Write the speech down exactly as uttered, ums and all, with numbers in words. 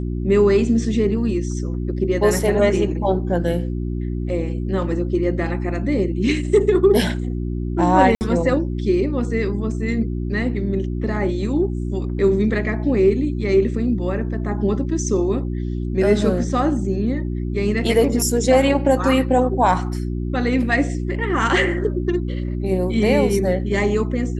Meu ex me sugeriu isso. Eu queria dar na Você cara mais em dele. conta, né? É, não, mas eu queria dar na cara dele. Eu Ai, falei, que você é ódio. o quê? Você, você, né, que me traiu. fo- Eu vim pra cá com ele e aí ele foi embora pra estar com outra pessoa. Me deixou aqui Aham. sozinha e ainda E quer que daí eu te divida sugeriu o pra tu ir quarto. pra um quarto. Falei, vai se ferrar. Meu Deus, E, né? e aí eu penso,